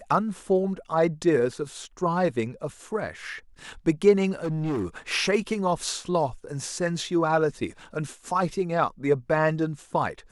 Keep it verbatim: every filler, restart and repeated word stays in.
unformed ideas of striving afresh, beginning anew, shaking off sloth and sensuality, and fighting out the abandoned fight